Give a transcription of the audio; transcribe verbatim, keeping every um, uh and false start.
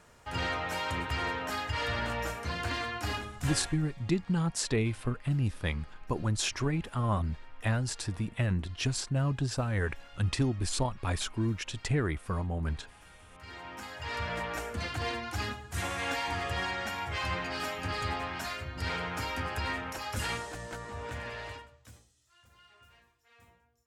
The Spirit did not stay for anything, but went straight on, as to the end just now desired, until besought by Scrooge to tarry for a moment.